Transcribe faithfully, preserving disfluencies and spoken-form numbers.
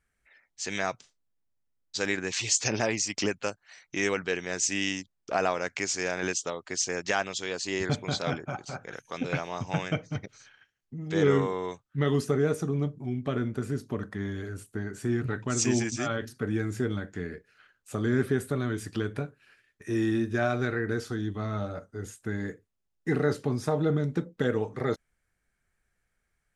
Se me da por salir de fiesta en la bicicleta y devolverme así a la hora que sea, en el estado que sea. Ya no soy así de irresponsable, pues era cuando era más joven, Eh, pero Me gustaría hacer una- un paréntesis porque este, sí, recuerdo sí, sí, sí. una experiencia en la que salí de fiesta en la bicicleta y ya de regreso iba este, irresponsablemente, pero